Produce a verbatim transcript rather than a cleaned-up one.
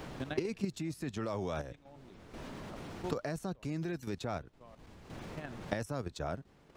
एक ही चीज से जुड़ा हुआ है। तो ऐसा केंद्रित विचार, ऐसा विचार